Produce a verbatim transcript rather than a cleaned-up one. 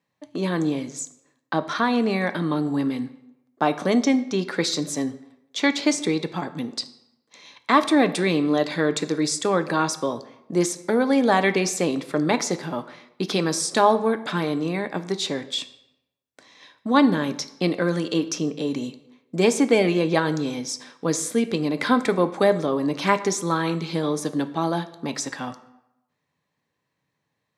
Yanez, A Pioneer Among Women, by Clinton D. Christensen, Church History Department. After a dream led her to the restored gospel, this early Latter-day Saint from Mexico became a stalwart pioneer of the church. One night in early eighteen eighty, Desideria Yanez was sleeping in a comfortable pueblo in the cactus-lined hills of Nopala, Mexico.